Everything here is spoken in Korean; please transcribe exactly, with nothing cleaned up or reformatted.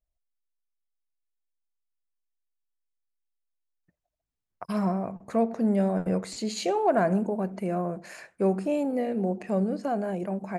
아, 그렇군요. 역시 쉬운 건 아닌 것 같아요. 여기 있는 뭐 변호사나 이런